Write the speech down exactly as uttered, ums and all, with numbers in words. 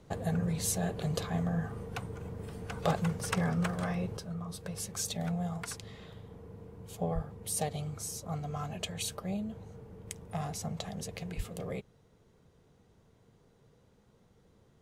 and reset and timer buttons here on the right and most basic steering wheels for settings on the monitor screen. Uh, sometimes it can be for the radio.